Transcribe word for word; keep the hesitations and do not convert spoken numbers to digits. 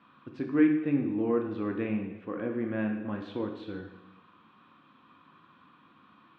It's a great thing the Lord has ordained for every man of my sort, sir.